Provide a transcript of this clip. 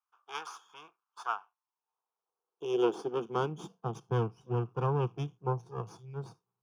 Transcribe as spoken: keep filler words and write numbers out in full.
És fi sa. I les seves mans, els peus i el trau al pit mostren els signes